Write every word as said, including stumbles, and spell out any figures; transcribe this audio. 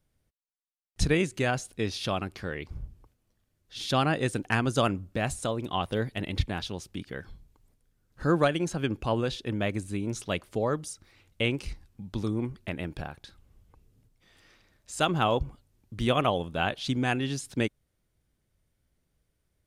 Today's guest is Shauna Curry. Shauna is an Amazon best-selling author and international speaker. Her writings have been published in magazines like Forbes, Inc, Bloom, and Impact. Somehow, beyond all of that, she manages to make